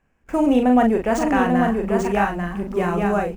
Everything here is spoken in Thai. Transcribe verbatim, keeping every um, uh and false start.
พรุ่งนี้มันวันหยุดราชการนะหยุดราชการนะหยุดยาวด้วย